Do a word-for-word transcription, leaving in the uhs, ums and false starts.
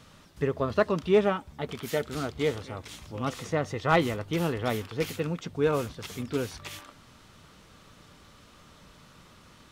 Pero cuando está con tierra hay que quitar primero la tierra, o sea, por más que sea se raya, la tierra le raya, entonces hay que tener mucho cuidado en nuestras pinturas.